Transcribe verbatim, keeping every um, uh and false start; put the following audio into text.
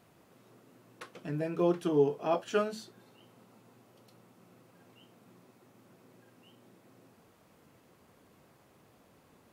and then go to options,